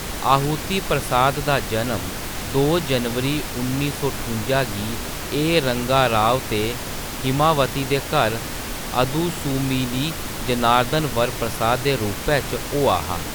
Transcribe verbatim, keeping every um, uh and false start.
आहुति प्रसाद दा जनम दो जनवरी उन्नी सौ ठुंजा गी ए. रंगा राव ते हिमावती दे घर अदुसुमिली जनार्दन वर प्रसाद दे रूपै च होआ हा।